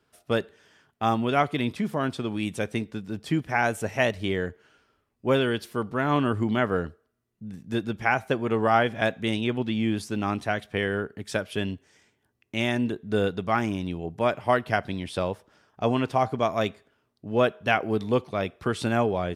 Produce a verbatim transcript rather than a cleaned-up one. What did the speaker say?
But um, without getting too far into the weeds, I think that the two paths ahead here, whether it's for Brown or whomever, the, the path that would arrive at being able to use the non-taxpayer exception and the, the biannual, but hard capping yourself, I want to talk about like what that would look like personnel-wise.